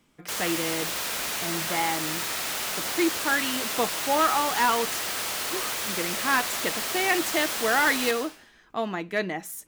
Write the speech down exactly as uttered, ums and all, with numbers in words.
excited. And then the pre-party before All Out. I'm getting hot. Get the fan tip. Where are you? Oh my goodness.